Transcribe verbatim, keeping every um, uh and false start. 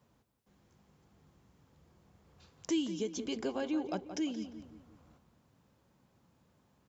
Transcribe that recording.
ты я тебе говорю а ты